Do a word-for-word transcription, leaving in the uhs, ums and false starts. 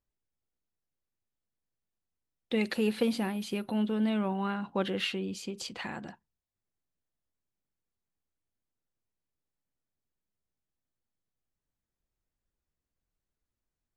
对，可以分享一些工作内容啊，或者是一些其他的。